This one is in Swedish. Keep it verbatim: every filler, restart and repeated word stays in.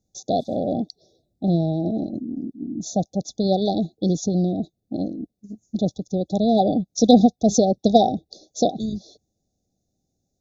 större eh, sätt att spela i sina eh, respektive karriärer. Så då hoppas jag att det var så. Mm.